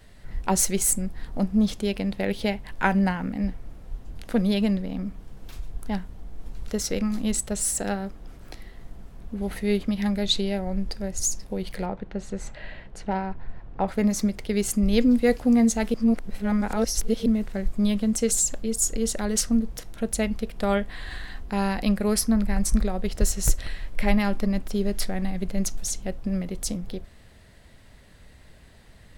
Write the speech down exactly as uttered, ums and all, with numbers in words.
als Wissen und nicht irgendwelche Annahmen von irgendwem. Ja, deswegen ist das, äh, wofür ich mich engagiere und was, wo ich glaube, dass es zwar, auch wenn es mit gewissen Nebenwirkungen, sage ich mal, ausgeglichen wird, weil nirgends ist, ist, ist alles hundertprozentig toll. Äh, im Großen und Ganzen glaube ich, dass es keine Alternative zu einer evidenzbasierten Medizin gibt.